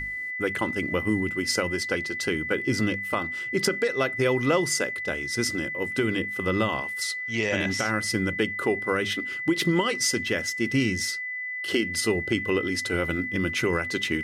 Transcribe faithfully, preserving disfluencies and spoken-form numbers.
they can't think, well, who would we sell this data to? But isn't it fun? It's a bit like the old LulzSec days, isn't it, of doing it for the laughs yes. and embarrassing the big corporation, which might suggest it is kids or people at least who have an immature attitude